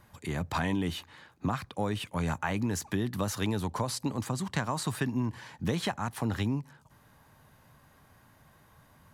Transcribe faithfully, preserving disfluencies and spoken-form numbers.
Eher peinlich. Macht euch euer eigenes Bild, was Ringe so kosten und versucht herauszufinden, welche Art von Ring